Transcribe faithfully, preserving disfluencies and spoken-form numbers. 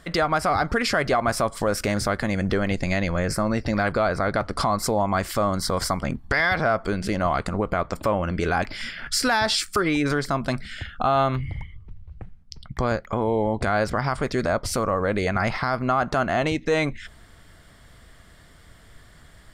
I doubt myself. I'm pretty sure I doubt myself for this game, so I couldn't even do anything anyways. The only thing that I've got is I got the console on my phone, so if something bad happens, you know, I can whip out the phone and be like, slash freeze or something. Um, but, oh, guys, we're halfway through the episode already, and I have not done anything.